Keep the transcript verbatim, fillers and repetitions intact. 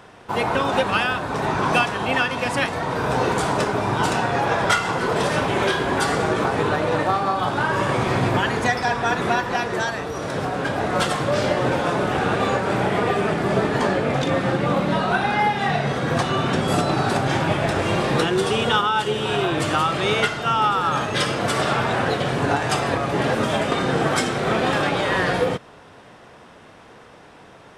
देखता हूँ कि भाया उनका नल्ली नारी कैसा है। पानी चेक कर, पानी बात क्या इंसान है। नल्ली नहारी जावेद का